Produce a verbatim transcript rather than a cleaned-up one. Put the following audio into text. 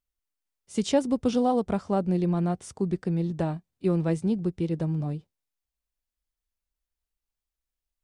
Сейчас бы пожелала прохладный лимонад с кубиками льда, и он возник бы передо мной.